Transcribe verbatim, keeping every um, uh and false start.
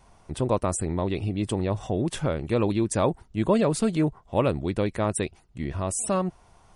中國達成貿易協議仲有好長嘅路要走，如果有需要，可能會對價值餘下三